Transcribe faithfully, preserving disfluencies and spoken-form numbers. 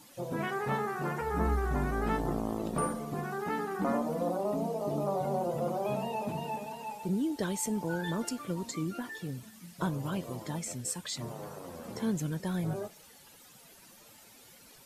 The new Dyson Ball Multi-Floor two Vacuum. Unrivaled Dyson suction. Turns on a dime.